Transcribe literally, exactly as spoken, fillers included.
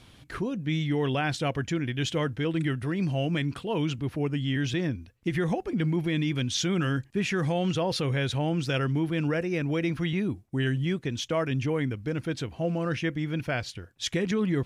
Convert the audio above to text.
Could be your last opportunity to start building your dream home and close before the year's end. If you're hoping to move in even sooner, Fisher Homes also has homes that are move-in ready and waiting for you, where you can start enjoying the benefits of homeownership even faster. Schedule your